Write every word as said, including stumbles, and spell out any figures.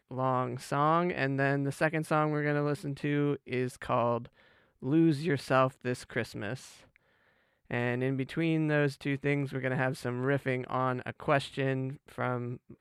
long song. And then the second song we're going to listen to is called Lose Yourself This Christmas. And in between those two things, we're going to have some riffing on a question from